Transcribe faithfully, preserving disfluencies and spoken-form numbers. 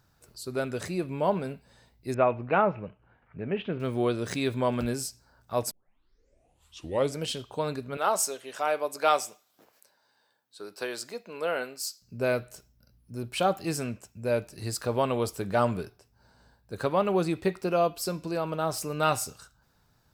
So then the Chiyuv Mammon is al Gazlan. The Mishnah's Mavur, the Chiyuv Mammon is al. So why is the Mishnah calling it Menasech? Yichayev al Gazlan. So the Teres Gittin learns that the pshat isn't that his kavanah was to gambit. The kavanah was you picked it up simply on Menasech l'Nasech.